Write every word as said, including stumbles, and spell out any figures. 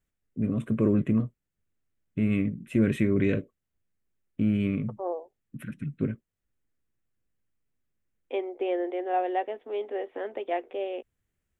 Digamos que por último, eh, ciberseguridad y Oh, infraestructura. entiendo, entiendo. La verdad que es muy interesante, ya que